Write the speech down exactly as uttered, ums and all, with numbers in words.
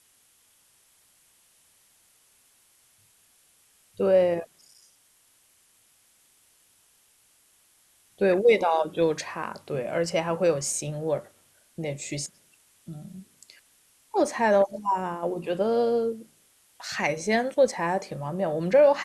对对，味道就差，对，而且还会有腥味儿，你得去腥。嗯，做菜的话，我觉得海鲜做起来还挺方便。我们这儿有海